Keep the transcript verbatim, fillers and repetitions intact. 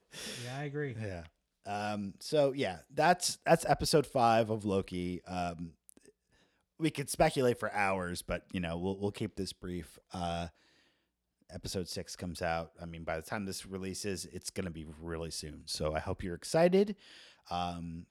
Yeah, I agree. Yeah. Um, so yeah, that's, that's episode five of Loki. Um, we could speculate for hours, but you know, we'll, we'll keep this brief. Uh, episode six comes out. I mean, by the time this releases, it's going to be really soon. So I hope you're excited. Um,